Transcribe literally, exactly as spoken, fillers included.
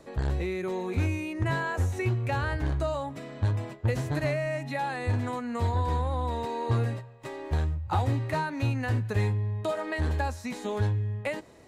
heroína sin canto, estrella en honor. Aún camina entre tormentas y sol, el